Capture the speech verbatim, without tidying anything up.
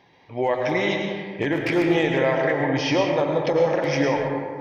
Bouakli est le pionnier de la révolution dans notre région.